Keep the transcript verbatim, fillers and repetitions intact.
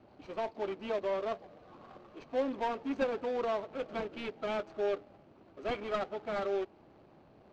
és az akkori diadalra, és pontban tizenöt óra ötvenkét perckor az Egri vár fokáról